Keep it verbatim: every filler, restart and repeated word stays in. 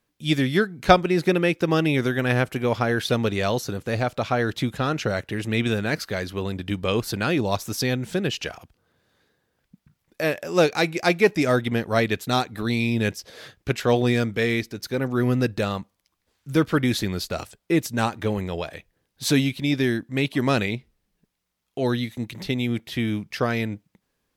either your company is going to make the money or they're going to have to go hire somebody else. And if they have to hire two contractors, maybe the next guy's willing to do both. So now you lost the sand and finish job. Uh, look, I, I get the argument, right? It's not green. It's petroleum based. It's going to ruin the dump. They're producing the stuff. It's not going away. So you can either make your money or you can continue to try and